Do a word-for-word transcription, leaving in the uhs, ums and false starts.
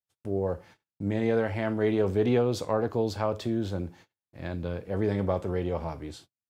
for many other ham radio videos, articles, how-tos, and, and uh, everything about the radio hobbies.